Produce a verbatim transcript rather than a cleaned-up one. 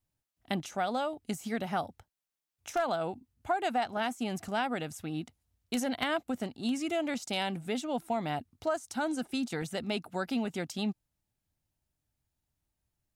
And Trello is here to help. Trello, part of Atlassian's Collaborative Suite, is an app with an easy-to-understand visual format plus tons of features that make working with your team